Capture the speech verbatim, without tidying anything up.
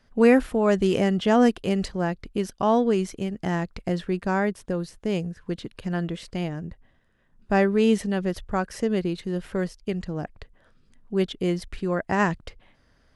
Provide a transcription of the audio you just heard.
Wherefore the angelic intellect is always in act as regards those things which it can understand, by reason of its proximity to the first intellect, which is pure act,